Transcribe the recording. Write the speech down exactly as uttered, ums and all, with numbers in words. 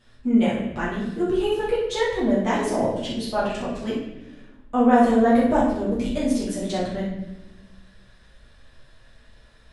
No, Bunny, you behave like a gentleman, that is all, she responded thoughtfully. Or rather, like a butler with the instincts of a gentleman.